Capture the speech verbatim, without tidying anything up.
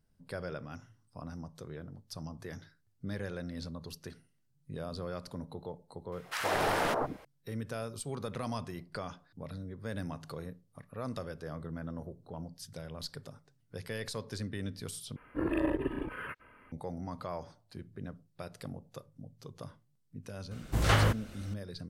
kävelemään. Vanhemmat on vienyt mut saman tien merelle niin sanotusti. Ja se on jatkunut koko, koko... Ei mitään suurta dramatiikkaa, varsinkin venematkoihin. Rantaveteen on kyllä meinannut hukkua, mutta sitä ei lasketa. Ehkä eksoottisimpiin nyt, jos on Kong Macao-tyyppinen pätkä, mutta, mutta tota, mitään sen, sen ihmeellisen.